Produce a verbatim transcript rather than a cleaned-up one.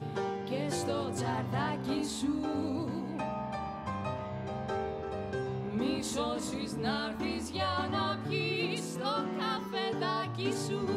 Και στο τσαρδάκι σου μη σώσεις να'ρθεις για να πιεις το καφεδάκι σου.